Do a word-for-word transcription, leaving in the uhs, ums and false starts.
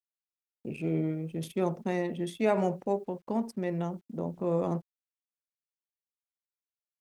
Je je suis en train je suis à mon propre compte maintenant, donc heu, en